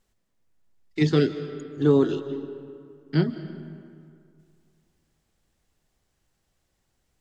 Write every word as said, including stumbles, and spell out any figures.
Eso lo... ¿Mm?